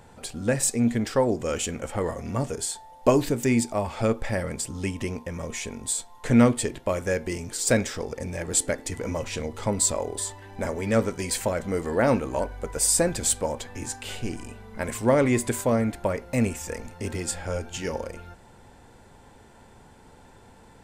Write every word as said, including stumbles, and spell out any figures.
less in control version of her own mother's. Both of these are her parents' leading emotions, connoted by their being central in their respective emotional consoles. Now we know that these five move around a lot, but the center spot is key. And if Riley is defined by anything, it is her joy.